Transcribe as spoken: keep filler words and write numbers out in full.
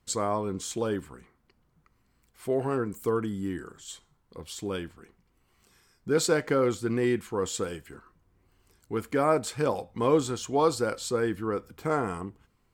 exile and slavery. four hundred thirty years of slavery. This echoes the need for a Savior. With God's help, Moses was that Savior at the time,